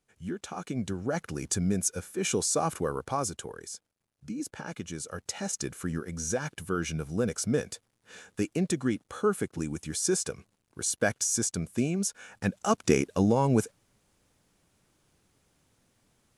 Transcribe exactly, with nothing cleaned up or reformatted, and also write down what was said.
You're talking directly to Mint's official software repositories. These packages are tested for your exact version of Linux Mint. They integrate perfectly with your system, respect system themes, and update along with